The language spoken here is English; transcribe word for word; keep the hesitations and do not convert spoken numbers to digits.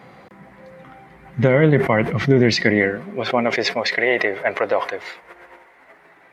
The early part of Luther's career was one of his most creative and productive.